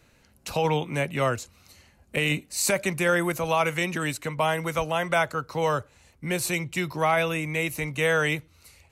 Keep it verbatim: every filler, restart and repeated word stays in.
total net yards. A secondary with a lot of injuries combined with a linebacker core missing Duke Riley, Nathan Gary,